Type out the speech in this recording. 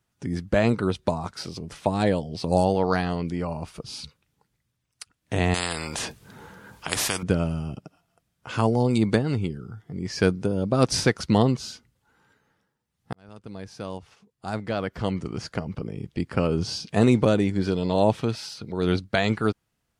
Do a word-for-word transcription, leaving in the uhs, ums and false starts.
these banker's boxes with files all around the office. And I said, uh, how long you been here? And he said, uh, about six months. And I thought to myself, I've got to come to this company because anybody who's in an office where there's bankers